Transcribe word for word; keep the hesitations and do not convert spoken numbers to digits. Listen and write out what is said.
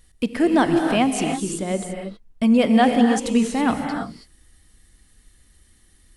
It could not be fancy, he said, and yet nothing is to be found.